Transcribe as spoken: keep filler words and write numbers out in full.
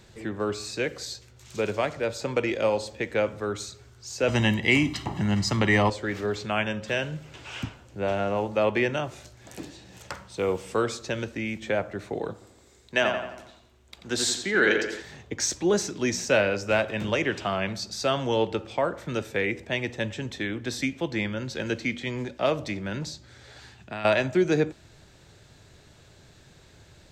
through verse six, but if I could have somebody else pick up verse seven and eight, and then somebody else read verse nine and ten, that'll that'll be enough. So First Timothy chapter four. Now, the Spirit explicitly says that in later times some will depart from the faith, paying attention to deceitful demons and the teaching of demons, uh, and through the hypocrisy